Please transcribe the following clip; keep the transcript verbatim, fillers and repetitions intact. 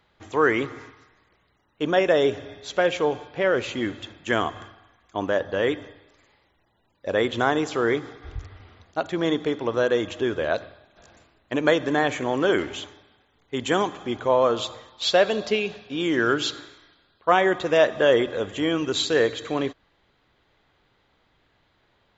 three, he made a special parachute jump on that date at age ninety-three. Not too many people of that age do that. And it made the national news. He jumped because seventy years prior to that date of June the sixth, twenty